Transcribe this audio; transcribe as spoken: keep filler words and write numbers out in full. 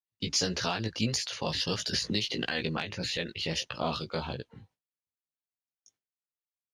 Die zentrale Dienstvorschrift ist nicht in allgemeinverständlicher Sprache gehalten.